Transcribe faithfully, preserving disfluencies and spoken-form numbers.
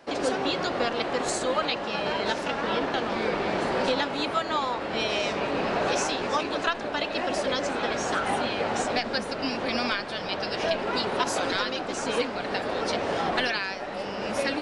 È colpito per le persone che la frequentano, che la vivono e, e sì, ho incontrato parecchi personaggi interessanti. Sì. Beh, questo comunque in omaggio al metodo scientifico. Assolutamente, no? Sì. Portavoce. Allora,